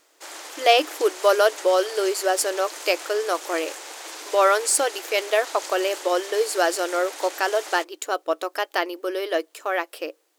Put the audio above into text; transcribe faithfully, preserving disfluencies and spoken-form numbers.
Flag ফুটবলত বল লৈ যোৱাজনক tackle নকৰে, বৰঞ্চ ডিফেণ্ডাৰসকলে বল লৈ যোৱাজনৰ কঁকালত বান্ধি থোৱা পতাকা টানিবলৈ লক্ষ্য ৰাখে।